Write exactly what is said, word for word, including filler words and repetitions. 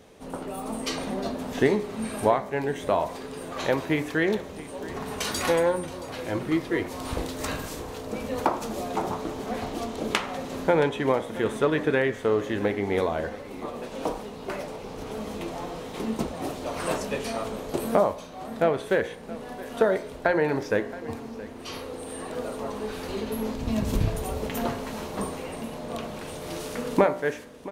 See? Walked in their stall. M P three and M P three. And then she wants to feel silly today, so she's making me a liar. Oh, that was fish. Sorry, I made a mistake. Come on, fish.